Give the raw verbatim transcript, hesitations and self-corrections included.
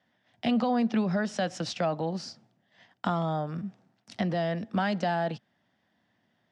and going through her sets of struggles. Um, and then my dad,